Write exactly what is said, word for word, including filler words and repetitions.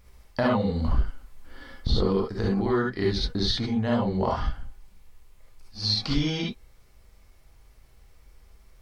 elm. So the word is zginelwa. Zgi